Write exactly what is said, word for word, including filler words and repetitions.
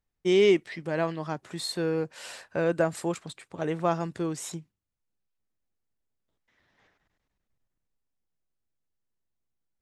Et puis bah là, on aura plus euh, euh, d'infos. Je pense que tu pourras les voir un peu aussi.